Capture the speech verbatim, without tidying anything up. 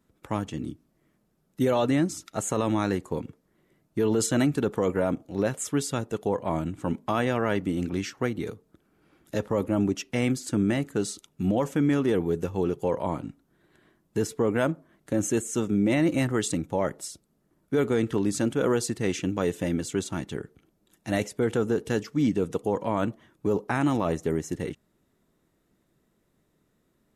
progeny. Dear audience, Assalamu alaikum. You're listening to the program Let's Recite the Quran from I R I B English Radio, a program which aims to make us more familiar with the Holy Quran. This program consists of many interesting parts. We are going to listen to a recitation by a famous reciter. An expert of the tajweed of the Quran will analyze the recitation.